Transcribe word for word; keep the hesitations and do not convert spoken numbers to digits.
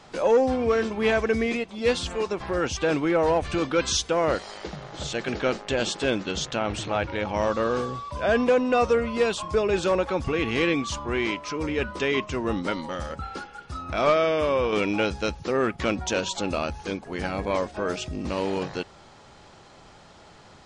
Oh, and we have an immediate yes for the first, and we are off to a good start. Second contestant, this time slightly harder. And another yes, Bill is on a complete hitting spree. Truly a day to remember. Oh, and the third contestant, I think we have our first no of the